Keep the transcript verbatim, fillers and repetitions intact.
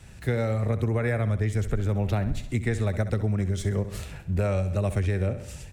que retrobaré ara mateix després de molts anys i que és la cap de comunicació de, de la Fageda